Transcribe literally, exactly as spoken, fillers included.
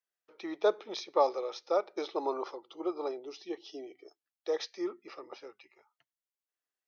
L'activitat principal de l'estat és la manufactura de la indústria química, tèxtil i farmacèutica.